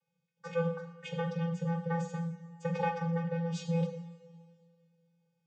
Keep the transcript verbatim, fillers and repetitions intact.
Krok przelatujący nad lasem, zaklekam nagle na śmierć.